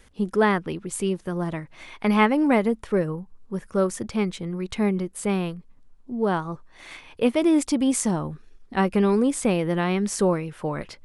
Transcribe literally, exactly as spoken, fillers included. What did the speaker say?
He gladly received the letter, and having read it through, with close attention, returned it, saying, "Well, if it is to be so, I can only say that I am sorry for it.